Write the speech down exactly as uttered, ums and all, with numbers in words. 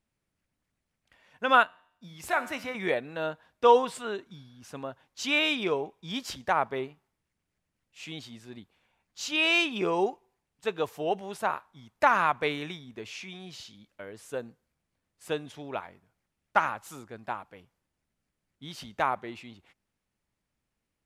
那么以上这些缘呢，都是以什么？皆由以起大悲熏习之力，皆由这个佛菩萨以大悲力的熏习而生，生出来的大智跟大悲，以起大悲熏习。